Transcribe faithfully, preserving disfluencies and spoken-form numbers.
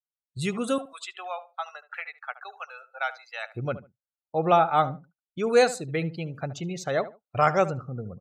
जिगुजौ गुजिद'आव आंनो क्रेडिट कार्डखौ होनो राजि जायाखैमोन, अब्ला आं इउ एस बेंकिं खान्थिनि सायाव रागा जोंखांदोंमोन।